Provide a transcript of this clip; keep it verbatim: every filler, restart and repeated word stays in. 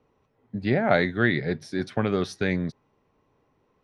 Yeah, I agree. It's it's one of those things